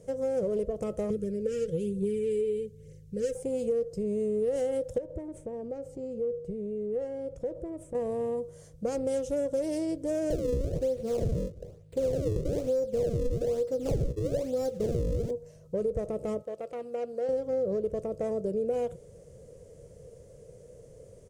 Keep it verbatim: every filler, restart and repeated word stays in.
On les porte encore bien mariés. Ma fille, tu es trop enfant, ma fille, tu es trop enfant. Ma mère, j'aurais de présent que que moi donc. On les porte en temps, porte en temps, ma mère, on les porte en temps, demi-mari.